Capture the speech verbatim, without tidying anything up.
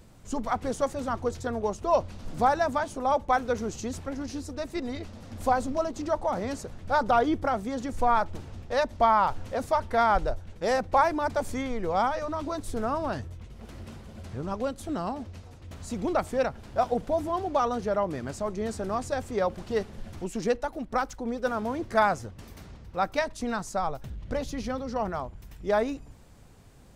Se a pessoa fez uma coisa que você não gostou, vai levar isso lá ao páreo da justiça para a justiça definir. Faz um boletim de ocorrência. Ah, daí para vias de fato. É pá, é facada, é pai mata filho. Ah, eu não aguento isso não, ué. Eu não aguento isso não. Segunda-feira, o povo ama o balanço geral mesmo. Essa audiência nossa é fiel, porque o sujeito tá com um prato de comida na mão em casa. Lá quietinho na sala, prestigiando o jornal. E aí,